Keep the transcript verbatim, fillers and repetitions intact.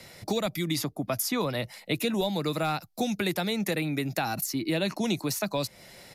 ancora più disoccupazione e che l'uomo dovrà completamente reinventarsi, e ad alcuni questa cosa